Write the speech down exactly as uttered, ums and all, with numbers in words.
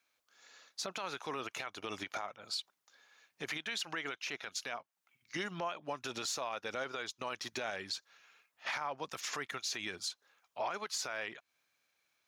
Sometimes I call it accountability partners. If you can do some regular check-ins, now you might want to decide that over those ninety days, how what the frequency is. I would say